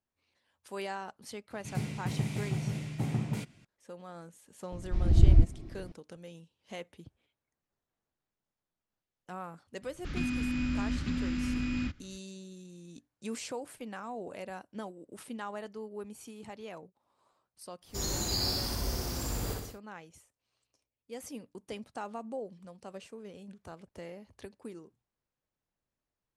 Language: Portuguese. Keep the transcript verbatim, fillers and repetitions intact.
Foi a... Você conhece a Tasha Grace? São umas... São as irmãs gêmeas que cantam também rap. Ah, depois você pesquisa. Tasha Grace. E... E o show final era... Não, o final era do M C Hariel. Só que o anterior era dos Racionais. E assim, o tempo tava bom. Não tava chovendo, tava até tranquilo.